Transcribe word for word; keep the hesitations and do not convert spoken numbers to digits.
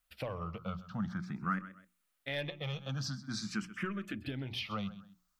third of twenty fifteen, right? And, and and this is this is just purely to demonstrate